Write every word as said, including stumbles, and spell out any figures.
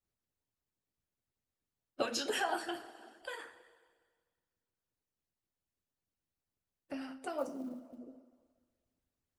我知道，啊，但我真的